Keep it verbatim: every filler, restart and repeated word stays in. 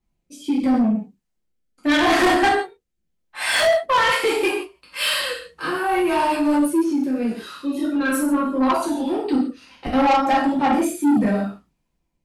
assistir também. Ai, ai, vou assistir também. Um filme nacional que eu gosto muito é O Auto da Compadecida.